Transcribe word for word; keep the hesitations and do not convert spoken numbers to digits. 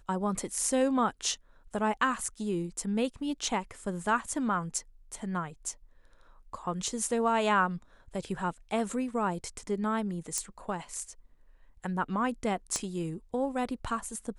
I want it so much that I ask you to make me a cheque for that amount tonight, conscious though I am that you have every right to deny me this request, and that my debt to you already passes the